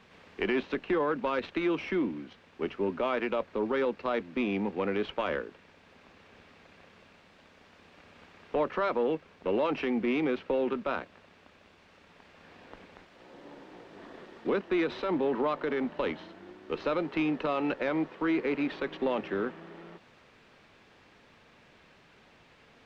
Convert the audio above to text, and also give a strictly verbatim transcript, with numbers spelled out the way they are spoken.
It is secured by steel shoes, which will guide it up the rail-type beam when it is fired. For travel, the launching beam is folded back. With the assembled rocket in place, the seventeen ton M three eighty-six launcher